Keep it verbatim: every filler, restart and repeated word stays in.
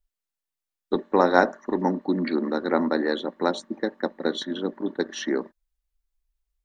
Tot plegat forma un conjunt de gran bellesa plàstica que precisa protecció.